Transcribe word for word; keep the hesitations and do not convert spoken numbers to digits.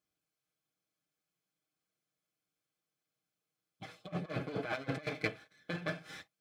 على تكة